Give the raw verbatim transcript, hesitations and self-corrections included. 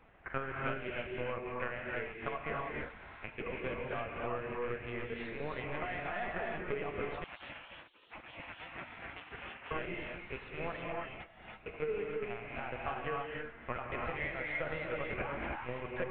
Heard about you have more during talking at the open dot org here this morning. And I have actually on this this morning. Uh, not a time here. We're not continuing our study, but we'll take